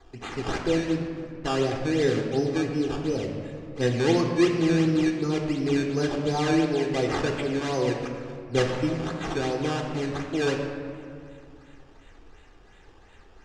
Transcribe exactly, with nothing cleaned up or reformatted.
suspended by a hair over his head, and though a good man need not be made less valuable by such a knowledge, the thief shall not henceforth